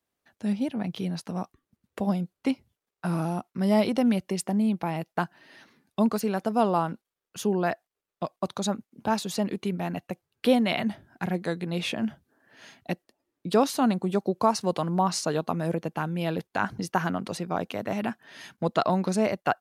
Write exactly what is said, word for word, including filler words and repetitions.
Toi on hirveän kiinnostava pointti. Uh, mä jäin itse miettimään sitä niin päin, että onko sillä tavallaan sulle, ootko sä päässyt sen ytimeen, että kenen recognition? Että jos on niin kuin joku kasvoton massa, jota me yritetään miellyttää, niin sitähän on tosi vaikea tehdä. Mutta onko se, että